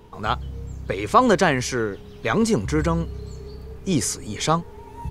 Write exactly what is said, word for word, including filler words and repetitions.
的北方的战事梁境之争，一死一伤，